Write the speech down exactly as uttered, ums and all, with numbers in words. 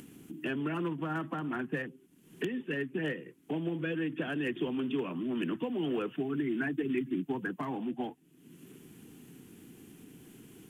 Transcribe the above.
Emrano Papa, I said, this I say, Common Berry China, Woman Joe, a woman, Commonwealth for the United Nations for the power of